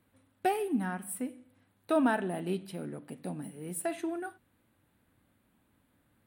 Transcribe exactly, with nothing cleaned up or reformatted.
peinarse, tomar la leche o lo que tome de desayuno